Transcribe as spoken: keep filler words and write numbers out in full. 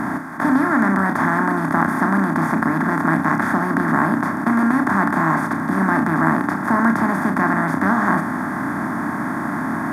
Can you remember a time when you thought someone you disagreed with might actually be right? In the new podcast, You Might Be Right, former Tennessee Governors Bill Huss